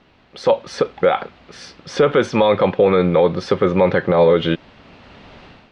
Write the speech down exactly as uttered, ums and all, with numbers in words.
so, so, surface mount component or the surface mount technology